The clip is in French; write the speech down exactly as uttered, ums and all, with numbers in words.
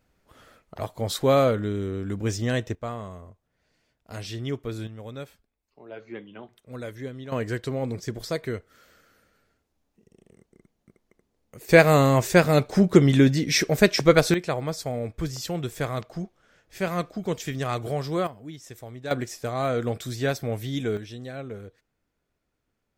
Alors qu'en soi, le, le Brésilien n'était pas un, un génie au poste de numéro neuf. On l'a vu à Milan. On l'a vu à Milan, exactement. Donc c'est pour ça que faire un, faire un coup, comme il le dit... Je, en fait, je suis pas persuadé que la Roma soit en position de faire un coup. Faire un coup quand tu fais venir un grand joueur, oui, c'est formidable, et cetera. L'enthousiasme en ville, génial.